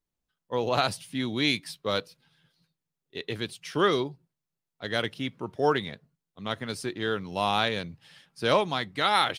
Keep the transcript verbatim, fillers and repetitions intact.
or the last few weeks, but if it's true, I got to keep reporting it. I'm not going to sit here and lie and say, oh my gosh,